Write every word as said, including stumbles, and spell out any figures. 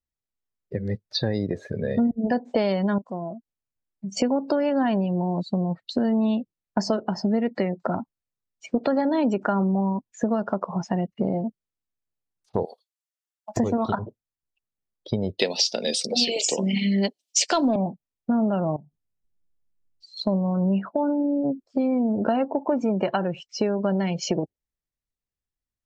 え、めっちゃいいですよね。うん、だってなんか、仕事以外にも、その普通にあそ遊べるというか、仕事じゃない時間もすごい確保されて。そう。私も、あ気に入ってましたね、その仕事。いいですね。しかも、なんだろう。その日本人外国人である必要がない仕事。